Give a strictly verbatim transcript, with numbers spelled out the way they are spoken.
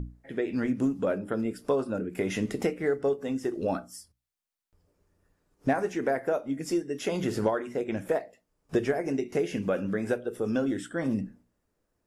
Activate and reboot button from the Expose notification to take care of both things at once. Now that you're back up, you can see that the changes have already taken effect. The drag and dictation button brings up the familiar screen,